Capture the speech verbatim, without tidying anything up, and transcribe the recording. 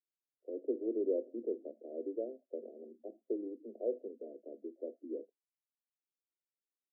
Heute wurde der Titelverteidiger von einem absoluten Außenseiter deklassiert.